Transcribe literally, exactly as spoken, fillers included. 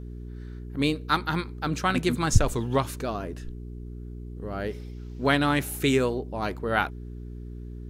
I mean, I'm I'm I'm trying to give myself a rough guide, right? When I feel like we're at